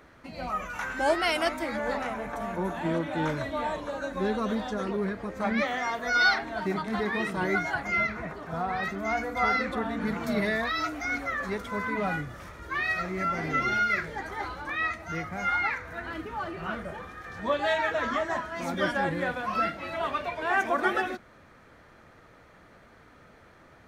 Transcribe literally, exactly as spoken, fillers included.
बहुत मेहनत थी, बहुत मेहनत थी। ओके ओके, देखो अभी चालू है पतंग। खिड़की देखो साइज, छोटी छोटी खिड़की है, ये छोटी वाली और ये बड़ी वाली, देखा।